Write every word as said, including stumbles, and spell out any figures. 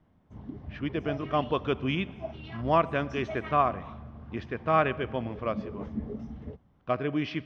Și uite, pentru că am păcătuit, moartea încă este tare. Este tare pe pământ, fraților. Că a trebuit și